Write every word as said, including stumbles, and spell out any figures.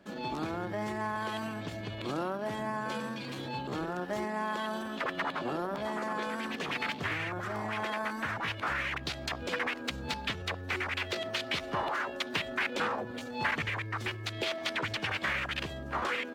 Moving on, moving on, moving on, moving on, moving on.